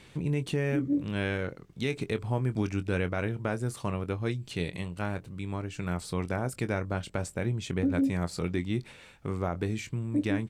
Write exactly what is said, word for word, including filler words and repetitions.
اینه که یک ابهامی وجود داره برای بعضی از خانواده هایی که اینقدر بیمارشون افسرده است که در بخش بستری میشه به علت افسردگی و بهش میگن